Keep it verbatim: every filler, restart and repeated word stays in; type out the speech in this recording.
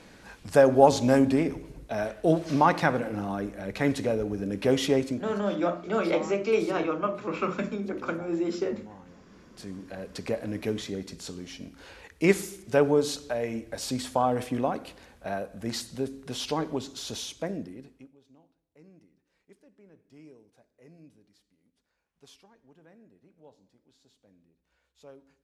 There was no deal. Uh, all, my cabinet and I uh, came together with a negotiating... No, no, you're, no, exactly, yeah, you're not prolonging the conversation. To, uh, to get a negotiated solution. If there was a, a ceasefire, if you like, uh, this, the, the strike was suspended, it was not ended. If there'd been a deal to end the dispute, the strike would have ended. It wasn't, it was suspended. So